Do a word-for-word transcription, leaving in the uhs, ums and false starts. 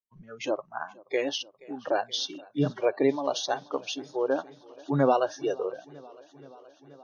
el meu germà, que és un ranci i em recrema la sang com si fora una bala fiadora.